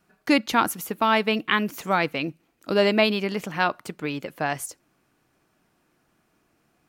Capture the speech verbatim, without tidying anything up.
good chance of surviving and thriving, although they may need a little help to breathe at first.